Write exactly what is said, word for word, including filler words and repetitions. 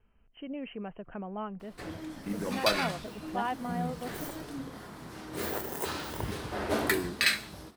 She knew she must have come a long distance. She could not tell if it was five miles or six.